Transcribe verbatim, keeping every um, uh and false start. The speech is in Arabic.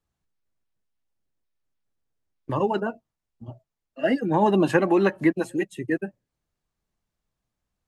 ما هو ده. ايوه، ما هو ده، مش انا بقول لك جبنا سويتش كده.